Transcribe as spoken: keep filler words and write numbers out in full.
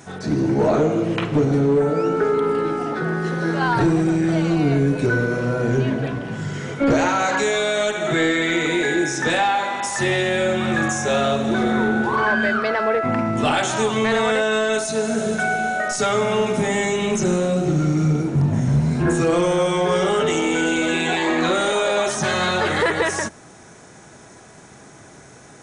Do one by here we go. Back ways, back till the subway. Oh, me, me enamoré. Flash the message, some things are good. Throwing in the silence.